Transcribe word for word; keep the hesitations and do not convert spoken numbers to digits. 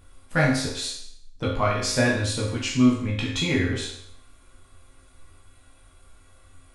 Francis, the pious sadness of which moved me to tears,